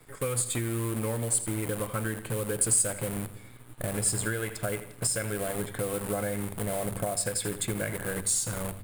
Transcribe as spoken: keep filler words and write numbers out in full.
close to normal speed of one hundred kilobits a second, and this is really tight assembly language code running, you know, on a processor at two megahertz. So